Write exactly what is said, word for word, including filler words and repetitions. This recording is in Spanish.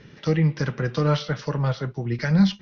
interpretó las reformas republicanas